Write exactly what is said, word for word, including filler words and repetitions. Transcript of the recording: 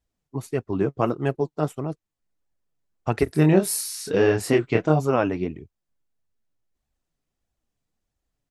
Nasıl yapılıyor? Parlatma yapıldıktan sonra paketleniyor, s- e, sevkiyata hazır hale geliyor.